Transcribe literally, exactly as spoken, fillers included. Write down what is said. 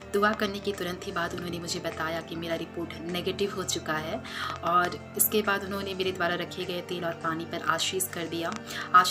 दुआ करने के तुरंत ही बाद उन्होंने मुझे बताया कि मेरा रिपोर्ट नेगेटिव हो चुका है और इसके बाद उन्होंने मेरे द्वारा रखे गए तेल और पानी पर आशीष कर दिया।